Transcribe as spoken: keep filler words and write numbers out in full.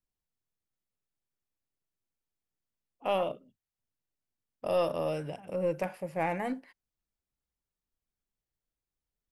اه اه اه لا تحفة فعلا.